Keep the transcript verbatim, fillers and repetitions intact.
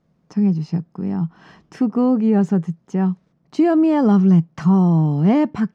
청해 주셨고요. 두 곡 이어서 듣죠. 주현미의 러브레터에 박